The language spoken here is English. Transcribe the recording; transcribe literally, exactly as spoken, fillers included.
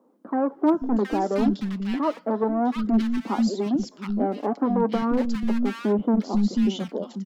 Tulsa Kindergarten, Park Avenue Suites Park Wing, and Automobile Association of Singapore.